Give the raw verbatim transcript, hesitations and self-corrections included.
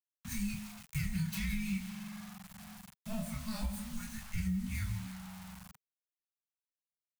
the energy of love within you.